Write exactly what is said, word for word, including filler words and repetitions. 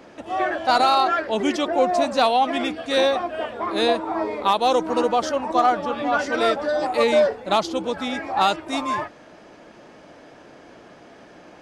তারা অভিযোগ করছেন যে আওয়ামী লীগকে আবারও পুনর্বাসন করার জন্য আসলে এই রাষ্ট্রপতি তিনি